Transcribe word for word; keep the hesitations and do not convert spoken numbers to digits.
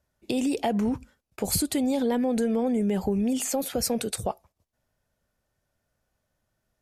Elie Aboud pour soutenir l'amendement numéro mille cent soixante-trois.